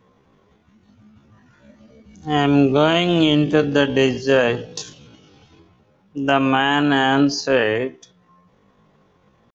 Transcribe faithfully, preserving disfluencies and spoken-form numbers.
I'm going into the desert, the man answered.